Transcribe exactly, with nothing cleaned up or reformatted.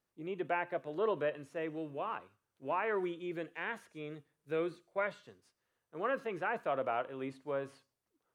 you need to back up a little bit and say, well, why? Why are we even asking those questions? And one of the things I thought about, at least, was,